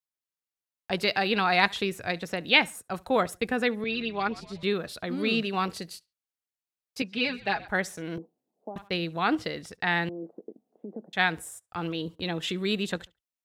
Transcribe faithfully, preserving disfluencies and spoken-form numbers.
I did, uh, you know, I actually, s- I just said yes, of course, because I really wanted to do it. I Mm. really wanted to give that person what they wanted, and she took a chance on me. You know, she really took